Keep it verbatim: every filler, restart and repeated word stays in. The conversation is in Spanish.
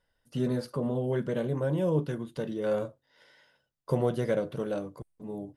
¿Tienes cómo volver a Alemania o te gustaría cómo llegar a otro lado?